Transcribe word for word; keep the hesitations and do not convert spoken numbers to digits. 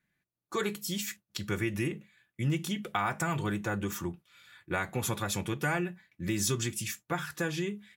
collectifs qui peuvent aider une équipe à atteindre l'état de flow. La concentration totale, les objectifs partagés